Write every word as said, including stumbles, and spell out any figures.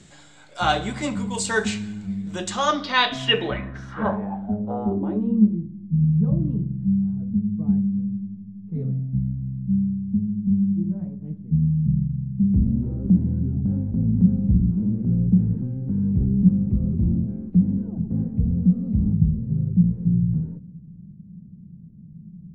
Uh, you can Google search the Tomcat siblings. Uh, my name is Joni. Uh, Bryce and Kaylee. Good night. Thank you.